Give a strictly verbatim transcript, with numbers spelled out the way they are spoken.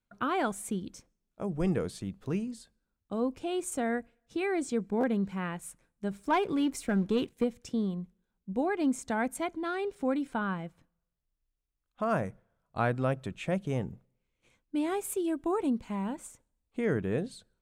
Aisle seat. A window seat, please. Okay, sir. Here is your boarding pass. The flight leaves from gate fifteen. Boarding starts at nine forty-five. Hi, I'd like to check in. May I see your boarding pass? Here it is.